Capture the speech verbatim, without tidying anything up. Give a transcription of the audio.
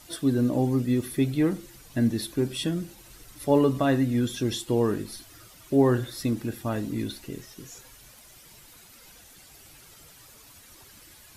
with an overview figure and description, followed by the user stories or simplified use cases.